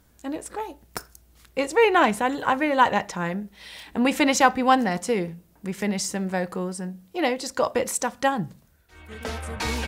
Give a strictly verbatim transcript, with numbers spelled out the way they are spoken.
And it was great. It's really nice. I, I really like that time. And we finished L P one there too. We finished some vocals and, you know, just got a bit of stuff done.